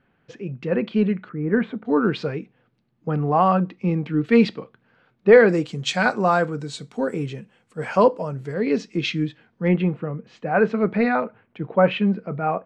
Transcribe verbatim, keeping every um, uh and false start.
a dedicated creator-supporter site when logged in through Facebook. There, they can chat live with a support agent for help on various issues ranging from status of a payout to questions about